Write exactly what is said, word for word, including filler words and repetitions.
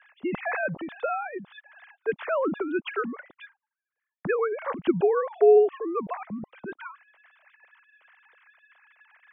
He had, besides, the talent of the termite, knowing how to bore a hole from the bottom to the top.